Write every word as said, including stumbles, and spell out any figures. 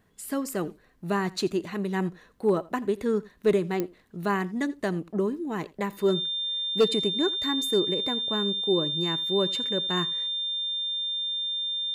sâu rộng và chỉ thị hai mươi lăm của Ban Bí thư về đẩy mạnh và nâng tầm đối ngoại đa phương. Việc Chủ tịch nước tham dự lễ đăng quang của nhà vua Charles ba